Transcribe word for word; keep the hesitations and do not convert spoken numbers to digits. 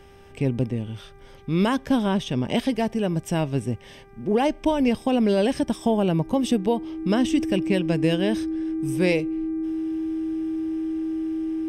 קל בדרך. מה קרה שם? איך הגעתי למצב הזה? אולי פה אני יכול ללכת אחורה למקום שבו משהו התקלקל בדרך, ו...